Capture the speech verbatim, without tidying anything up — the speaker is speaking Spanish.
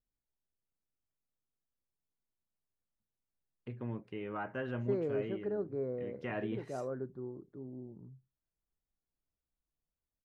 Es como que batalla Sí, mucho ahí yo creo el, el que, qué yo creo que a harías. vos tu, tu,